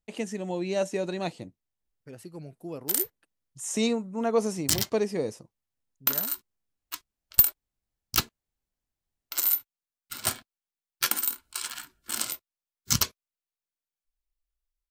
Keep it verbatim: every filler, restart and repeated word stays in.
imagen si lo movía hacia otra imagen. ¿Pero así como un cubo Rubik? Sí, una cosa así, muy parecido a eso. ¿Ya?